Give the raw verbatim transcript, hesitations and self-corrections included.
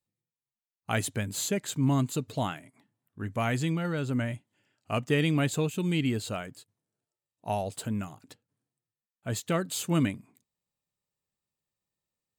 I spent six months applying, revising my resume, updating my social media sites, all to naught. I start swimming.